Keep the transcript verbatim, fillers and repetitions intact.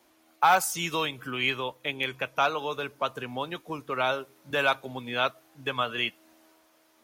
Ha sido incluido en el Catálogo del Patrimonio Cultural de la Comunidad de Madrid.